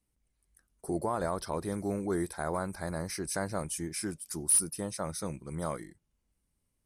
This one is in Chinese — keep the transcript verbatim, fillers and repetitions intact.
苦瓜寮朝天宫位于台湾台南市山上区，是主祀天上圣母的庙宇。